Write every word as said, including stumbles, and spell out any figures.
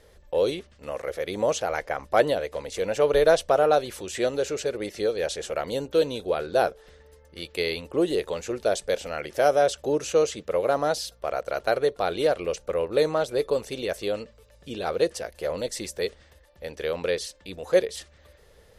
Hoy nos referimos a la campaña de Comisiones Obreras para la difusión de su servicio de asesoramiento en igualdad y que incluye consultas personalizadas, cursos y programas para tratar de paliar los problemas de conciliación y la brecha que aún existe entre hombres y mujeres.